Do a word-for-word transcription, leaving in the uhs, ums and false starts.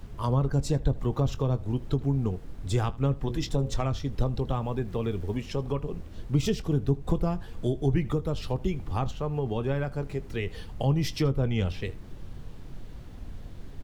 আমার কাছে একটা প্রকাশ করা গুরুত্বপূর্ণ যে আপনার প্রতিষ্ঠান ছাড়া সিদ্ধান্তটা আমাদের দলের ভবিষ্যৎ গঠন, বিশেষ করে দক্ষতা ও অভিজ্ঞতার সঠিক ভারসাম্য বজায় রাখার ক্ষেত্রে অনিশ্চয়তা নিয়ে আসে।